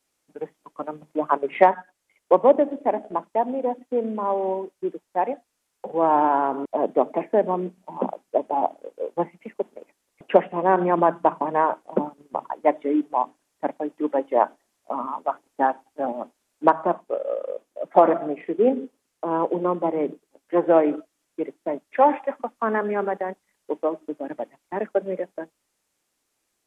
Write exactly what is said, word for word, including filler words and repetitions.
درست بکنم مثل همیشه و بعد از اون طرف مکتب میرفتیم ما و دو دختریم و دکتر صاحب هم وظیفه خود میرفت. چهارشنبه هم میامد به خانه یک جایی ما طرفای دو بجه وقتی که مکتب فارغ میشدیم اونا برای غذای گرفتن چاشت خود خانه میامدن و باز دوباره به دفتر خود میرفتن